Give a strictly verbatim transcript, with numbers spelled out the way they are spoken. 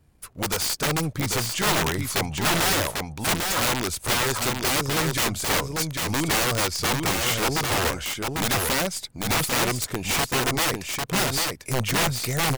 with a stunning piece of jewelry from Blue Nile. From Blue Nile, this prized and dazzling gemstones. Blue Nile has something chill the bar. Need it fast? Most items can ship overnight. Plus, enjoy guaranteed